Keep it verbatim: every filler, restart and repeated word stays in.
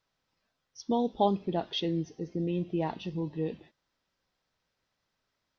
Small Pond Productions is the main theatrical group.